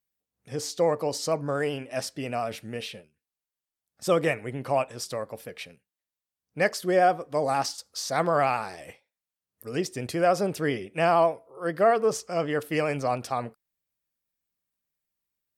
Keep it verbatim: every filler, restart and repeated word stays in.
historical submarine espionage mission. So again, we can call it historical fiction. Next, we have The Last Samurai, released in two thousand three. Now, regardless of your feelings on Tom